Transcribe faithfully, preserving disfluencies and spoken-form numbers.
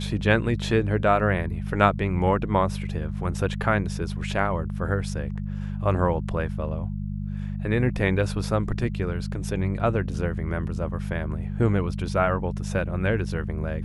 She gently chid her daughter Annie for not being more demonstrative when such kindnesses were showered, for her sake, on her old playfellow, and entertained us with some particulars concerning other deserving members of her family, whom it was desirable to set on their deserving legs,